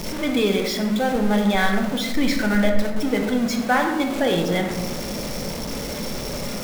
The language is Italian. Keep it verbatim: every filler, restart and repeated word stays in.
Belvedere e il santuario mariano costituiscono le attrattive principali del paese.